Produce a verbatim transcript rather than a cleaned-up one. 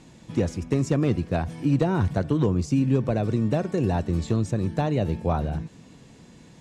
de asistencia médica irá hasta tu domicilio para brindarte la atención sanitaria adecuada.